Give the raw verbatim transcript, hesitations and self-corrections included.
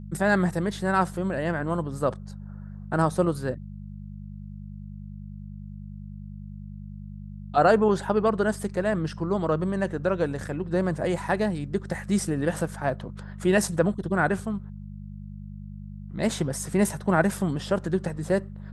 فعلا ما اهتمتش ان انا اعرف في يوم من الايام عنوانه بالظبط. انا هوصله ازاي؟ قرايبي واصحابي برضه نفس الكلام، مش كلهم قريبين منك للدرجه اللي يخلوك دايما في اي حاجه يديكوا تحديث للي بيحصل في حياتهم. في ناس انت ممكن تكون عارفهم، ماشي، بس في ناس هتكون عارفهم مش شرط يديك تحديثات.